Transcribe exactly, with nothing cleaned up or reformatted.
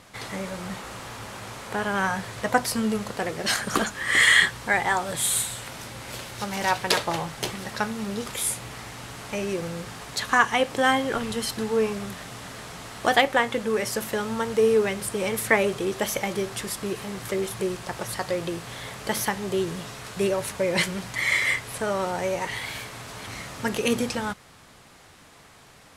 Ayun. Para, dapat sundin ko talaga. Or else, pamahirapan ako in the coming weeks. Ayun. Tsaka, I plan on just doing, what I plan to do is to film Monday, Wednesday, and Friday. Tapos edit Tuesday and Thursday. Tapos Saturday. Tapos Sunday. Day off ko yun. So, yeah. Mag-edit lang ako.